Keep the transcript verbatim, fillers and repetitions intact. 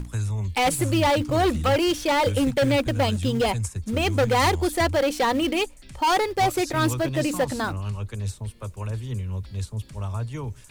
S B I कोल बड़ी शैल internet banking है। मैं बगैर कुसै परेशानी दे फौरन पैसे ट्रांसफर करी सकना।